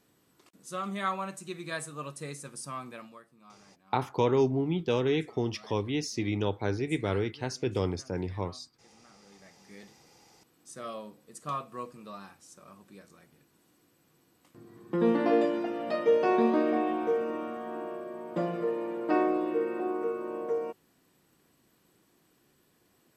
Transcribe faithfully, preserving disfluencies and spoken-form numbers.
So I'm here. I wanted to give you guys a little taste of a song that I'm working on right now. افکار عمومی دارای کنجکاوی سیری ناپذیری برای کسب دانستنی هاست. So it's called Broken Glass. So I hope you guys like it.